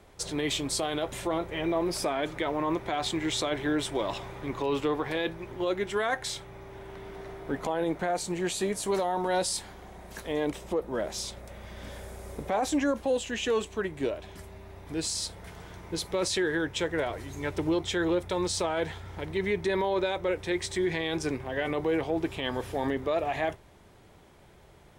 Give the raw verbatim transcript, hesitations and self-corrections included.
Destination sign up front and on the side. Got one on the passenger side here as well. Enclosed overhead luggage racks. Reclining passenger seats with armrests and footrests. The passenger upholstery shows pretty good. This this bus here, here, check it out. You can get the wheelchair lift on the side. I'd give you a demo of that, but it takes two hands, and I got nobody to hold the camera for me. But I have